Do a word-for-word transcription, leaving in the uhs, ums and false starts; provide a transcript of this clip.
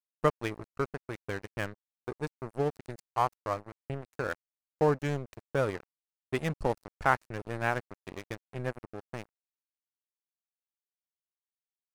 Abruptly, it was perfectly clear to him that this revolt against Ostrog was premature, foredoomed to failure, the impulse of passionate inadequacy against inevitable things.